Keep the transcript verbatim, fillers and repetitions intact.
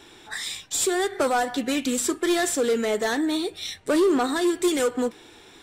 शरद पवार की बेटी सुप्रिया सुले मैदान में है, वहीं महायुति ने उप